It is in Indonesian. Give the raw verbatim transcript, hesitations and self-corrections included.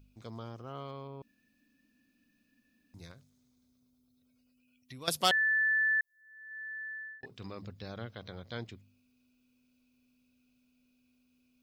kemarau nya diwaspadai. Demam berdarah kadang-kadang juga